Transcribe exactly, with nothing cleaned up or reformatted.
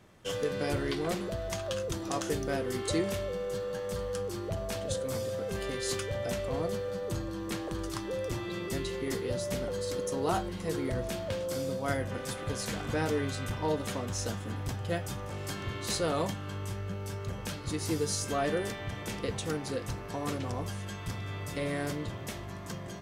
Spin battery one, pop in battery two. Just going to put the case back on. And here is the mouse. It's a lot heavier than the wired mouse because it's got batteries and all the fun stuff in it, okay? So, as you see this slider, it turns it on and off. And